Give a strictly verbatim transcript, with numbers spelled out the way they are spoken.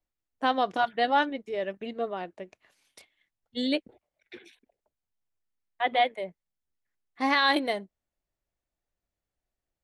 Tamam tamam devam ediyorum. Bilmem artık. Li- Hadi hadi. He he, aynen.